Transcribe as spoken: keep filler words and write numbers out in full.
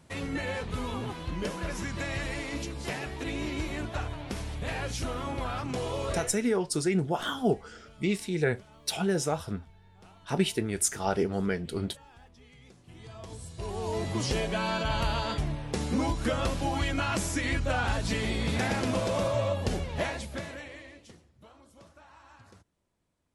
Tem medo, meu presidente é trinta, é João Amor. Tatsächlich auch zu sehen, wow, wie viele tolle Sachen habe ich denn jetzt gerade im Moment und